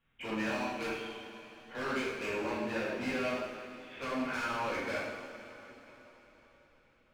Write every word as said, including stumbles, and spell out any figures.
when the office heard it, they loved the idea. Somehow it got